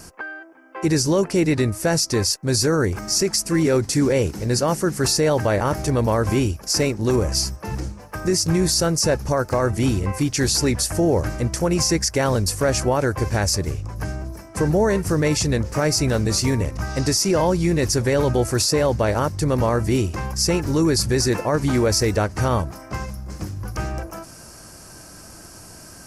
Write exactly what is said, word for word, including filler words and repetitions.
It is located in Festus, Missouri, six three zero two eight and is offered for sale by Optimum R V, Saint Louis. This new Sunset Park R V and features sleeps four and twenty-six gallons fresh water capacity. For more information and pricing on this unit, and to see all units available for sale by Optimum R V, Saint Louis, visit R V U S A dot com.